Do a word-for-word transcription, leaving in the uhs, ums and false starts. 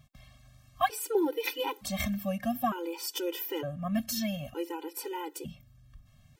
Oes modd i chi edrych yn fwy gofalus drwy'r ffilm am y dre oedd ar y teledu?